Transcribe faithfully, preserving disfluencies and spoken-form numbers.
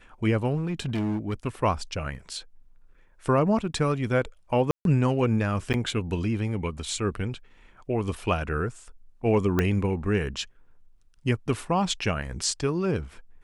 we have only to do with the frost giants. For I want to tell you that, although no one now thinks of believing about the serpent, or the flat earth, or the rainbow bridge, yet the frost giants still live,